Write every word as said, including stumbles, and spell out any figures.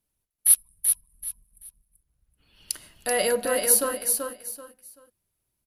É, eu tô aqui só,